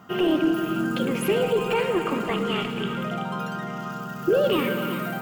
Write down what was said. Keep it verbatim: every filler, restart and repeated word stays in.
que nos ha evitado acompañarte. Mira,